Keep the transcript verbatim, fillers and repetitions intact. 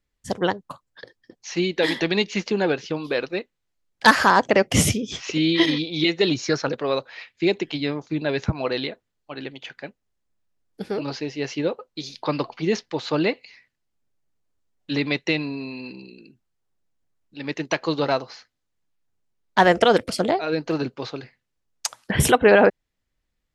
ser blanco. Sí, también, también existe una versión verde. Ajá, creo que sí. Sí, y, y es deliciosa, la he probado. Fíjate que yo fui una vez a Morelia, Morelia, Michoacán. Ujú. No sé si ha sido. Y cuando pides pozole, le meten, le meten tacos dorados ¿Adentro del pozole? adentro del pozole. Es la primera vez.